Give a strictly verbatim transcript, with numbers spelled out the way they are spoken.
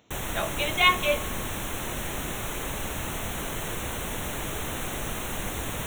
Don't get a jacket.